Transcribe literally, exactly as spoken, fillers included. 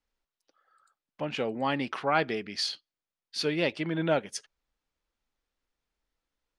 Bunch of whiny crybabies. So yeah, give me the Nuggets.